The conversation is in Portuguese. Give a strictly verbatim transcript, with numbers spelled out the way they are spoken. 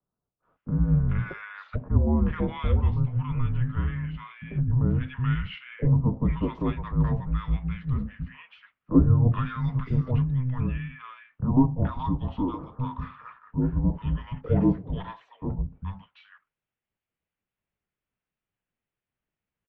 Ela é pastora, né, de igreja, e ele mexe no mosaico da casa dela desde dois mil e vinte. Aí ela precisa de companhia e ela gosta de ser adotada. Ela não tem esse coração adotivo.